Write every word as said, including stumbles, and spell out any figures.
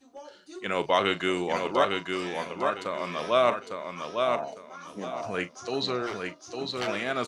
You know, Bagagoo on the Bagagoo on the Marta on the left, on the left, on the left. Like those are like those are Lyanna's